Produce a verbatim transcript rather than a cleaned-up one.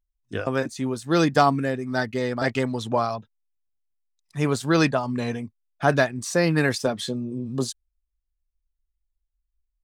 Yeah. Events. He was really dominating that game. That game was wild. He was really dominating. Had that insane interception. Was